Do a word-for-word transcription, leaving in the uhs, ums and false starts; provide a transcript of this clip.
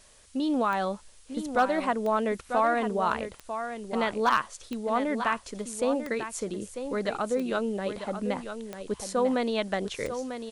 Meanwhile, his brother had wandered far and wide, and at last he wandered back to the same great city where the other young knight had met with so many adventures.